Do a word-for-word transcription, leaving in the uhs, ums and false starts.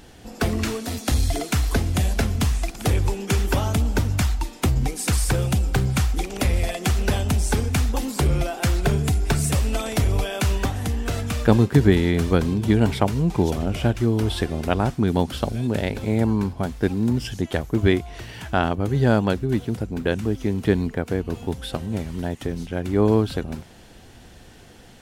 Cảm ơn quý vị vẫn giữ làn sóng của Radio Sài Gòn Đà Lạt mười một phẩy sáu mươi a em. Hoàng Tính xin được chào quý vị. À, và bây giờ mời quý vị chúng ta cùng đến với chương trình Cà phê và cuộc sống ngày hôm nay trên Radio Sài Gòn